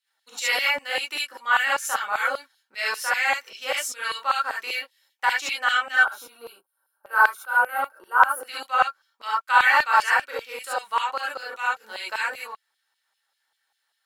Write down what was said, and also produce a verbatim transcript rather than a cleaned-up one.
उंचेले नैतीक मानक सांबाळून वेवसायांत येस मेळोवपा खातीर ताची नामना आशिल्ली. राजकारण्याक लांच दिवपाक वा काळ्या बाजारपेठेचो वापर करपाक न्हयकार दिवप